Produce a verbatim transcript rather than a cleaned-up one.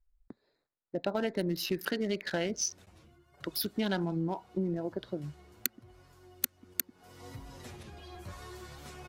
La parole est à Monsieur Frédéric Reiss, pour soutenir l'amendement numéro quatre-vingts.